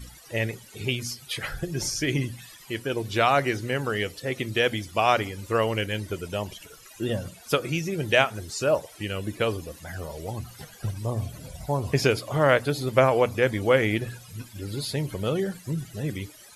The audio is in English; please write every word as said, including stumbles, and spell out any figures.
and he's trying to see if it'll jog his memory of taking Debbie's body and throwing it into the dumpster. Yeah. So he's even doubting himself, you know, because of the marijuana. The marijuana. He says, all right, this is about what Debbie weighed. Does this seem familiar? Hmm, maybe.